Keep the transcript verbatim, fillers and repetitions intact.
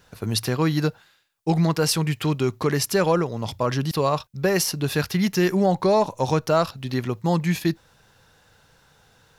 la fameuse stéroïde, augmentation du taux de cholestérol, on en reparle jeudi soir, baisse de fertilité ou encore retard du développement du fœtus.